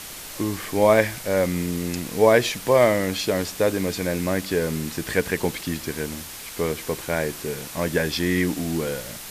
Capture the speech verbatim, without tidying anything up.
Ouf, ouais. Euh, ouais, je suis pas un, je suis à un stade émotionnellement que euh, c'est très très compliqué, je dirais. Là. Je suis pas, je suis pas prêt à être euh, engagé ou euh,